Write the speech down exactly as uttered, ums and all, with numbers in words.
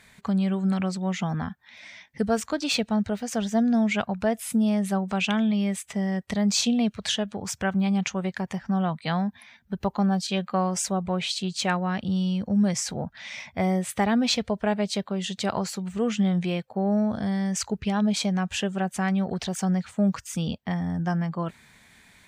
tylko nierówno rozłożona. Chyba zgodzi się pan profesor ze mną, że obecnie zauważalny jest trend silnej potrzeby usprawniania człowieka technologią, by pokonać jego słabości ciała i umysłu. Staramy się poprawiać jakość życia osób w różnym wieku, skupiamy się na przywracaniu utraconych funkcji danego